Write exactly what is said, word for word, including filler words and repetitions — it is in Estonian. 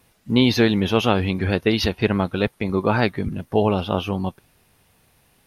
Nii sõlmis osaühing ühe teise firmaga lepingu kahekümne Poolas asuma